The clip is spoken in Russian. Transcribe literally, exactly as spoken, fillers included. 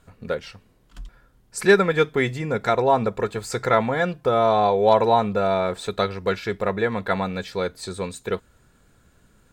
Дальше. Следом идет поединок Орландо против Сакрамента. У Орландо все так же большие проблемы. Команда начала этот сезон с трех